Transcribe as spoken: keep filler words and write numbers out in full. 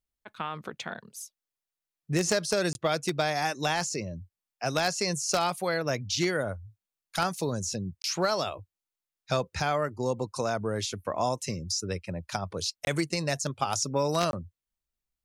dot com for terms. This episode is brought to you by Atlassian. Atlassian software like Jira, Confluence, and Trello help power global collaboration for all teams so they can accomplish everything that's impossible alone.